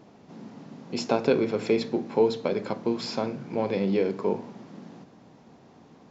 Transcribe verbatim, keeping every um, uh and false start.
it started with a Facebook post by the couple's son more than a year ago